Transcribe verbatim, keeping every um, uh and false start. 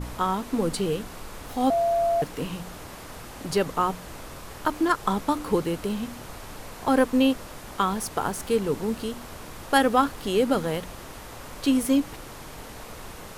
آپ مجھے خوف کرتے ہیں جب آپ اپنا آپا کھو دیتے ہیں اور اپنے آس پاس کے لوگوں کی پرواہ کیے بغیر چیزیں